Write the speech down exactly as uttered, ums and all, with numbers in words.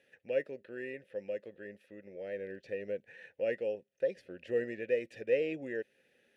Michael Green from Michael Green Food and Wine Entertainment. Michael, thanks for joining me today. Today we are